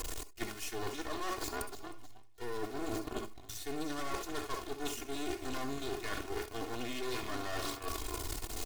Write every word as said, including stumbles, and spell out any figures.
gibi bir şey olabilir ama e, bu senin hayatında kapladığı süreyi önemli, yani onu iyi yorman lazım.